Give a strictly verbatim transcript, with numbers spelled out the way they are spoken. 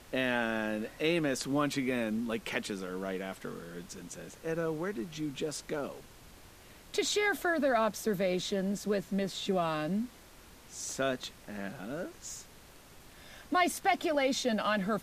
And Amos once again like catches her right afterwards and says, Etta, where did you just go? To share further observations with Miss Xuan. Such as? My speculation on her